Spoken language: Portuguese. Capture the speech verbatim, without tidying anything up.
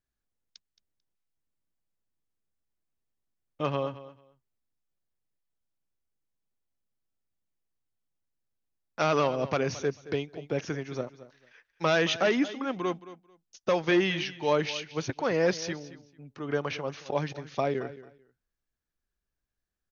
Aham. Ah, não, ela parece ser bem complexa de usar. Mas aí isso me lembrou. Talvez goste. Você conhece um, um programa chamado Forged in Fire?